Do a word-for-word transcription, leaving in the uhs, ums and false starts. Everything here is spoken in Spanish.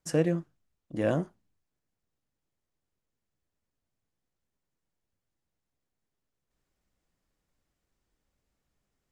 ¿En serio? ¿Ya?